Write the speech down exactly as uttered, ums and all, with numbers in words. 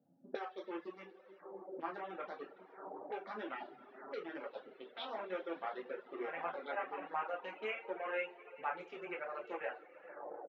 আপনি করেছিলেন মাঝে মাঝে ব্যথা করছে, ওখানে না এখানে ব্যথা করছে, তাও আমি হয়তো বাড়িতে মাথা থেকে কোমরে বা নিচের দিকে ব্যথাটা চলে আসে।